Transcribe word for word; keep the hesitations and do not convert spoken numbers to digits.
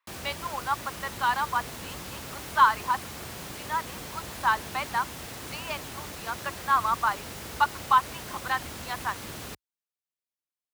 ਮੈਨੂੰ ਉਹਨਾਂ ਪੱਤਰਕਾਰਾਂ ਵੱਲ ਦੇਖ ਕੇ ਗੁੱਸਾ ਆ ਰਿਹਾ ਸੀ ਜਿਨ੍ਹਾਂ ਨੇ ਕੁਝ ਸਾਲ ਪਹਿਲਾਂ ਜੇ ਐਨ ਯੂ ਦੀਆਂ ਘਟਨਾਵਾਂ ਬਾਰੇ ਪੱਖਪਾਤੀ ਖ਼ਬਰਾਂ ਦਿੱਤੀਆਂ ਸਨ।